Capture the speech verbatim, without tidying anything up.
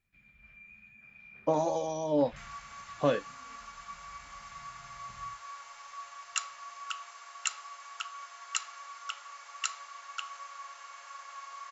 ああ、はい。